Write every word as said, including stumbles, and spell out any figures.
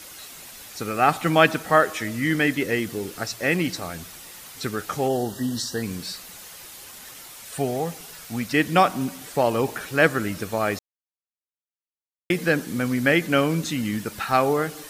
so that after my departure you may be able at any time to recall these things. For we did not follow cleverly devised when we made known to you the power